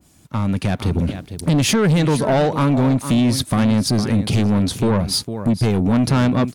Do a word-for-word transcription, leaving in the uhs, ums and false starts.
on the cap table. And Assure handles all ongoing fees, finances, and K ones for us. We pay a one-time upfront